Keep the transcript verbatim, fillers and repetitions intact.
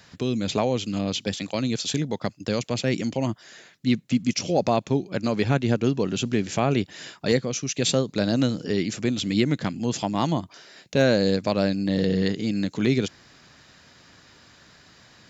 både Mads Laursen og Sebastian Grønning efter Silkeborg-kampen, der også bare sagde, jamen prøv nu, vi, vi, vi tror bare på, at når vi har de her dødbolde, så bliver vi farlige. Og jeg kan også huske, jeg sad blandt andet øh, i forbindelse med hjemmekamp mod Fremad Amager, der øh, var der en, øh, en kollega, der